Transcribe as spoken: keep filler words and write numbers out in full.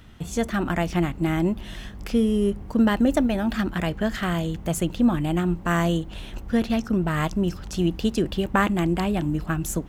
ที่จะทำอะไรขนาดนั้นคือคุณบาสไม่จำเป็นต้องทำอะไรเพื่อใครแต่สิ่งที่หมอแนะนำไปเพื่อที่ให้คุณบาสมีชีวิตที่อยู่ที่บ้านนั้นได้อย่างมีความสุข